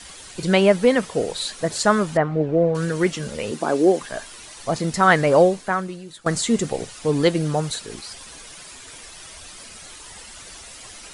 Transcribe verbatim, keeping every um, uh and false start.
It may have been, of course, that some of them were worn originally by water, but in time they all found a use when suitable for living monsters.